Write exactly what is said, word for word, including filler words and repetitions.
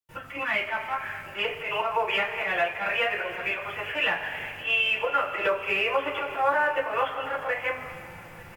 Última etapa de este nuevo viaje a la alcarria de don Camilo José Cela. Y bueno, de lo que hemos hecho hasta ahora te podemos contar, por ejemplo,